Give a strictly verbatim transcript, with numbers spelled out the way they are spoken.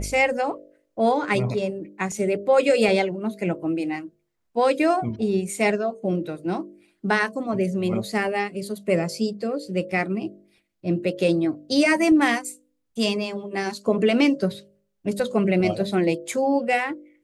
cerdo, o hay Ajá. quien hace de pollo y hay algunos que lo combinan. Pollo Mm, y cerdo juntos, ¿no? Va como Bueno, desmenuzada esos pedacitos de carne en pequeño. Y además tiene unos complementos. Estos complementos vale. son lechuga,